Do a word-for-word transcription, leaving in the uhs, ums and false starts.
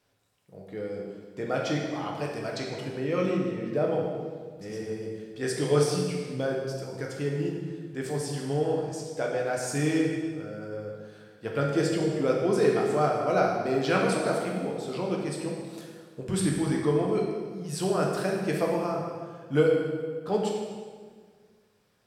Donc, euh, t'es matché. Après, t'es matché contre une meilleure ligne, évidemment. Et puis, est-ce que Rossi, tu peux mettre en quatrième ligne, défensivement, est-ce qu'il t'amène assez ? euh, Il y a plein de questions que tu vas te poser. Parfois, voilà. Mais j'ai l'impression qu'à Fribourg, ce genre de questions, on peut se les poser comme on veut. Ils ont un trend qui est favorable. Le, quand tu,